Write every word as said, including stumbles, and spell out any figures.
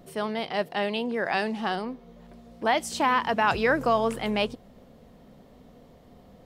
fulfillment of owning your own home. Let's chat about your goals and making